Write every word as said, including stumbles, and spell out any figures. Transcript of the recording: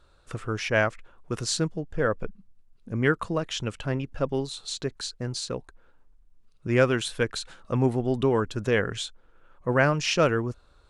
of her shaft with a simple parapet, a mere collection of tiny pebbles, sticks, and silk. The others fix a movable door to theirs, a round shutter with